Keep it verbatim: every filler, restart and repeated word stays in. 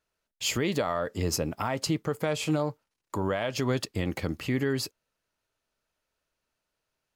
Sridhar is an I T professional, graduate in computers